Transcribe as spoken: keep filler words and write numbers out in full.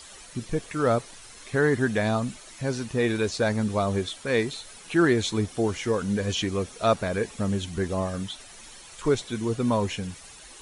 He picked her up, carried her down, hesitated a second while his face, curiously foreshortened as she looked up at it from his big arms, twisted with emotion.